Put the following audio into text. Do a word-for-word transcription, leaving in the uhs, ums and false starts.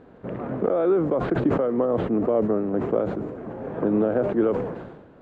Well, I live about sixty-five miles from the Bob Run in Lake Placid, and I have to get up